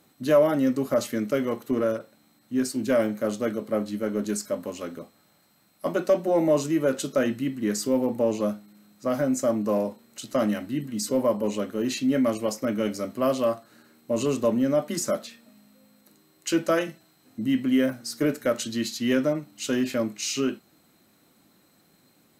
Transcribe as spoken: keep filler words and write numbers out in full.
działanie Ducha Świętego, które jest udziałem każdego prawdziwego dziecka Bożego. Aby to było możliwe, czytaj Biblię, Słowo Boże. Zachęcam do czytania Biblii, Słowa Bożego. Jeśli nie masz własnego egzemplarza, możesz do mnie napisać. Czytaj Biblię, skrytka trzydzieści jeden sześćdziesiąt trzy